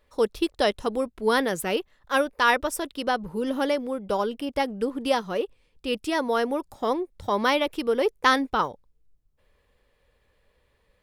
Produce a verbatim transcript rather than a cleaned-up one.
সঠিক তথ্যবোৰ পোৱা নাযায় আৰু তাৰ পাছত কিবা ভুল হ'লে মোৰ দলকেইটাক দোষ দিয়া হয় তেতিয়া মই মোৰ খং থমাই ৰাখিবলৈ টান পাওঁ।